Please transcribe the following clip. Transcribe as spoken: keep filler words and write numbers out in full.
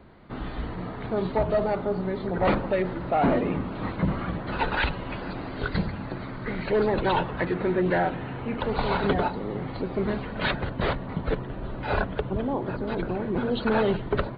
From Fort Belknap Preservation of Workplace Society. Well, no, no, I did something bad. You put something else. Just something? I don't know. What's wrong? Where's Millie?